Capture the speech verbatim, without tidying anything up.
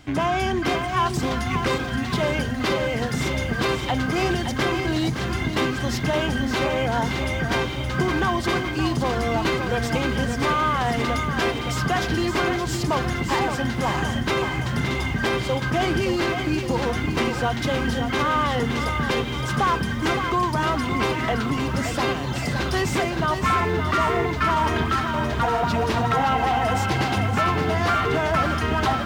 Man gets half so used to changes, and when it's complete, he's the stranger who knows what evil lurks in his mind, especially when the smoke hasn't flied. So pay heed, people, these are changing times. Stop, look around you, and read the signs. They say now, don't talk about your past. Don't turn